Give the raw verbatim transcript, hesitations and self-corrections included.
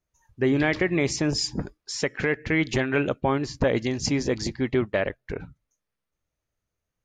The United Nations Secretary-General appoints the agency's executive director.